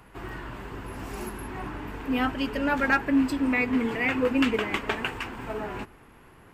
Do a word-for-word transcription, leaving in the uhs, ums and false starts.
यहाँ पर इतना बड़ा पंचिंग बैग मिल रहा है, वो भी नहीं दिलाया था।